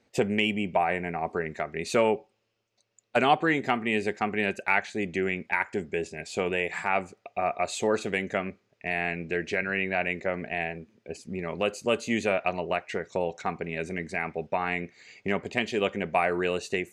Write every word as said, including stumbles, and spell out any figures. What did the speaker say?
to maybe buy in an operating company. So an operating company is a company that's actually doing active business. So they have a, a source of income and they're generating that income. And, you know, let's let's use a, an electrical company as an example, buying, you know, potentially looking to buy real estate